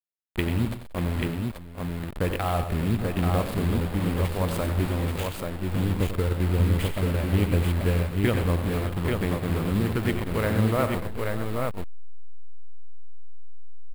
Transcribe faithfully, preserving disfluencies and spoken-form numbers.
tény, ami tény, ami egy áltény, egy áltény, hogy bizonyos ország, bizonyos ország, bizonyos munkakör, bizonyos ember létezik, de pillanatban nem tudok tényleg, hogy nem létezik, akkor engem várok, akkor engem várok.